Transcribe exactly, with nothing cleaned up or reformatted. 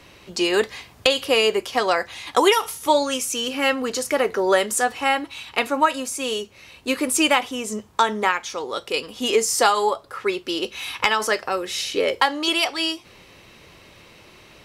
dude, aka the killer, and we don't fully see him, we just get a glimpse of him, and from what you see, you can see that he's unnatural looking. He is so creepy, and I was like, oh shit. Immediately,